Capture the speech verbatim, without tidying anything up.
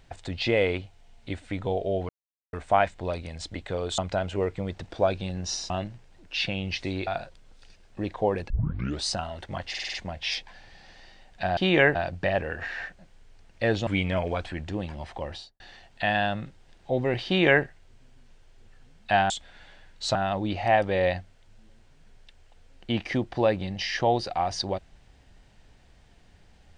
F to J if we go over five plugins, because sometimes working with the plugins change the uh, recorded sound much much uh, here uh, better, as we know what we're doing, of course. Um, over here uh, so uh, we have a E Q plugin, shows us what